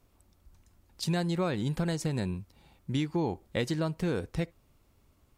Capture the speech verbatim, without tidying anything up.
지난 일월 인터넷에는 미국 애즐런트 텍